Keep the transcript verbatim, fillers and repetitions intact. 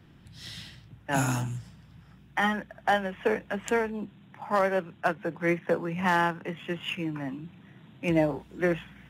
Um, and and a certain a certain part of, of the grief that we have is just human. You know, there's